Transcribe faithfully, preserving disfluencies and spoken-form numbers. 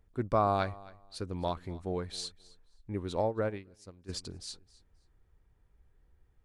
"Goodbye," said the mocking voice, and it was already at some distance.